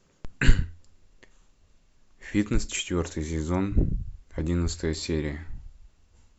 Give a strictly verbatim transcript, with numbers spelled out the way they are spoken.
фитнес четвертый сезон одиннадцатая серия